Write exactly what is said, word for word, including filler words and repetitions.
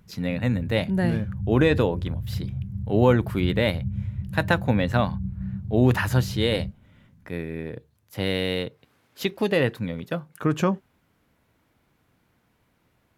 진행을 했는데 네. 올해도 어김없이 오월 구일에 카타콤에서 오후 다섯 시에 그 제 십구 대 대통령이죠. 그렇죠.